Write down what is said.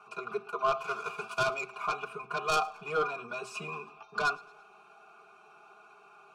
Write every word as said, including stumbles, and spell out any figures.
القطمات ربع في التاميك تحلف كلا ليونيل ميسين غان